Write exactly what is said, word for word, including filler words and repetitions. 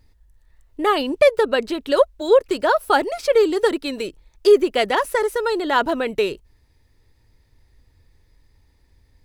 నా ఇంటద్దె బడ్జెట్లో పూర్తిగా ఫర్నిష్డ్ ఇల్లు దొరికింది. ఇది కదా సరసమైన లాభమంటే!